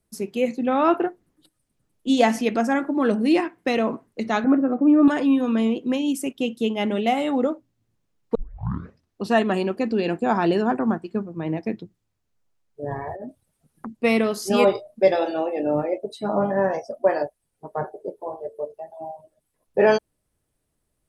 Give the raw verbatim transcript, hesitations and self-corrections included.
sé qué, esto y lo otro. Y así pasaron como los días, pero estaba conversando con mi mamá y mi mamá me dice que quien ganó la Euro, o sea, imagino que tuvieron que bajarle dos al romántico, pues imagínate tú. Claro. Pero sí, No, pero no, yo no había escuchado nada de eso. Bueno, aparte que con deporte no. Pero